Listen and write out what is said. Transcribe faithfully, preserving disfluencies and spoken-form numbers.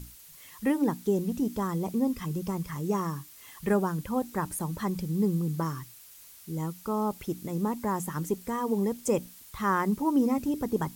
เรื่องหลักเกณฑ์วิธีการและเงื่อนไขในการขายยาระวังโทษปรับ สองพัน ถึง หนึ่งหมื่น บาทแล้วก็ผิดในมาตราสามสิบเก้าวงเล็บเจ็ดฐานผู้มีหน้าที่ปฏิบัติ